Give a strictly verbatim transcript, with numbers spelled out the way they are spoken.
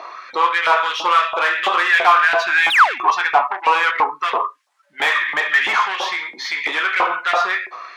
Todo que la consola traía, no traía cable H D M I, cosa que tampoco le había preguntado. Me, me, me dijo, sin, sin que yo le preguntase,